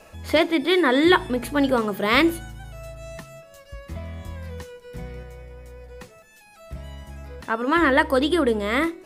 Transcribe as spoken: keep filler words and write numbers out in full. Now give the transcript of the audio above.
சேர்த்துட்டு நல்லா மிக்ஸ் பண்ணிக்குவாங்க ஃப்ரெண்ட்ஸ். அப்புறமா நல்லா கொதிக்க விடுங்க.